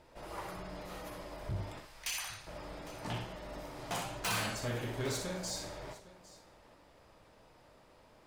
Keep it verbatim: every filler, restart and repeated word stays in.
Take your perspex.